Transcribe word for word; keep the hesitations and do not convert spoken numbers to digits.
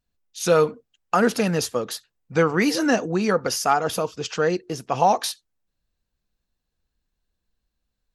So understand this, folks. The reason that we are beside ourselves with this trade is that the Hawks